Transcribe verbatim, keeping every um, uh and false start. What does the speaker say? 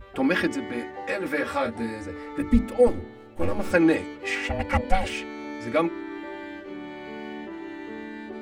תומך את זה באלף ואחד, זה. ופתאום, כל המחנה, שקטש, זה גם